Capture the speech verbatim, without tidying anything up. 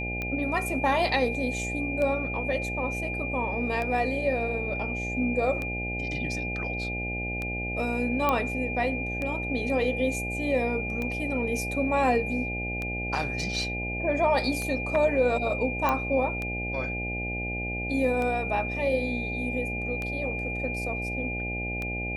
Mais moi, c'est pareil avec les chewing-gums. En fait, je pensais que quand on avalait euh, un chewing-gum, Il faisait une plante. euh, non, il faisait pas une plante, mais genre il restait euh, bloqué dans l'estomac à vie. À vie? Que genre il se colle euh, aux parois Ouais. et euh, bah, après il, il reste bloqué, on peut pas le sortir.